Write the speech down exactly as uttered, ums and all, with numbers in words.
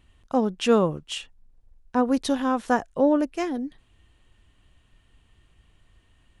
Oh, George, are we to have that all again?